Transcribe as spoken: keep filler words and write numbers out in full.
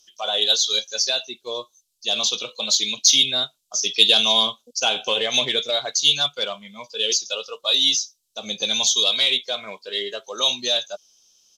para ir al sudeste asiático. Ya nosotros conocimos China, así que ya no, o sea, podríamos ir otra vez a China, pero a mí me gustaría visitar otro país. También tenemos Sudamérica, me gustaría ir a Colombia, estar